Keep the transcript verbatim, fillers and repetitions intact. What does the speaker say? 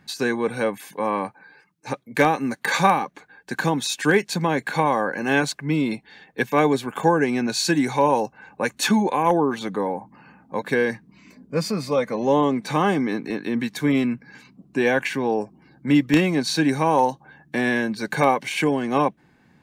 So they would have uh, gotten the cop to come straight to my car and ask me if I was recording in the city hall like two hours ago. Okay, this is like a long time in, in, in between the actual me being in city hall and the cops showing up